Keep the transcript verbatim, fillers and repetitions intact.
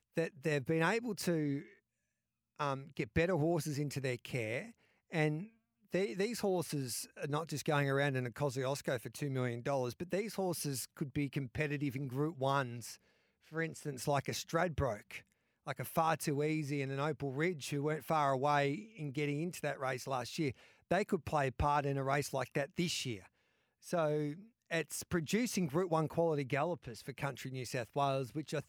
that they've been able to um, get better horses into their care, and they, these horses are not just going around in a Kosciuszko for two million dollars, but these horses could be competitive in Group Ones, for instance, like a Stradbroke, like a Far Too Easy and an Opal Ridge, who weren't far away in getting into that race last year. They could play a part in a race like that this year. So it's producing Group One quality gallopers for Country New South Wales, which I